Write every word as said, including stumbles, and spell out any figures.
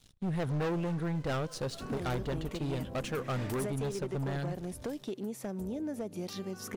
You have no lingering doubts as to the identity and utter unworthiness of the man.